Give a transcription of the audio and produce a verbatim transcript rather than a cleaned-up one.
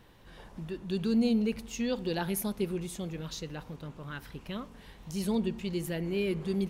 de, de donner une lecture de la récente évolution du marché de l'art contemporain africain, disons depuis les années deux mille